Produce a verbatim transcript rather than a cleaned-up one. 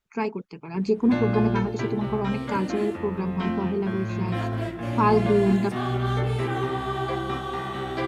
Try করতে পারো। আর যেকোনো প্রোগ্রামে বাংলাদেশে তোমার করো অনেক কালচারাল প্রোগ্রাম হয়, পহেলা বৈশাখ, ফাল্গুন,